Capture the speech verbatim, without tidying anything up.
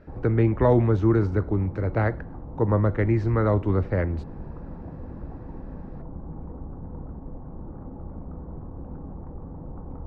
També inclou mesures de contraatac com a mecanisme d'autodefensa.